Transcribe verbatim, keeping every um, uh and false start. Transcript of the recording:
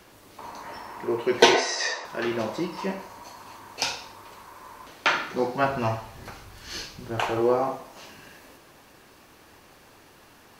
l'autre cuisse à l'identique. Donc maintenant, il va falloir